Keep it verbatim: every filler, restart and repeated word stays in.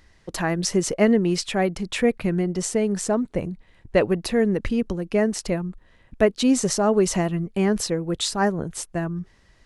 Times his enemies tried to trick him into saying something that would turn the people against him, but Jesus always had an answer which silenced them.